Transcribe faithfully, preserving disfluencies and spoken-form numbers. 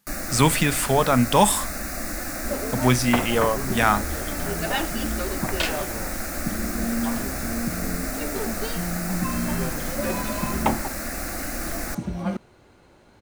so viel vor dann doch, obwohl sie eher, ja,